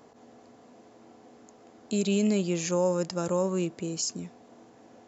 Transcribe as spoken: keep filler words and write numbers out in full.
ирина ежова дворовые песни